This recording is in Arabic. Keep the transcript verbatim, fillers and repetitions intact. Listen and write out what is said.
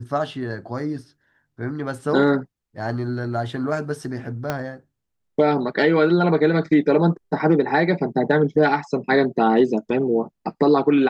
بتدفعش كويس، فاهمني؟ بس اهو اه يعني ال- عشان الواحد بس بيحبها يعني. فاهمك، ايوه ده اللي انا بكلمك فيه. طالما انت حابب الحاجه فانت هتعمل فيها احسن حاجه انت عايزها، فاهم؟ وهتطلع كل اللي